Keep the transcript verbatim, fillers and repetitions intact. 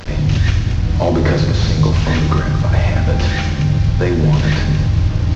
All because of a single photograph. I have it. They want it.